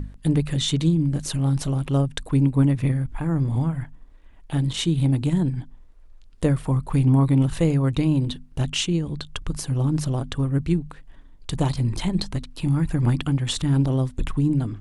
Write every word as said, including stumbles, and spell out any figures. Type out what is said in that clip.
and because she deemed that Sir Launcelot loved Queen Guinevere paramour, and she him again, therefore Queen Morgan le Fay ordained that shield to put Sir Launcelot to a rebuke, to that intent that King Arthur might understand the love between them.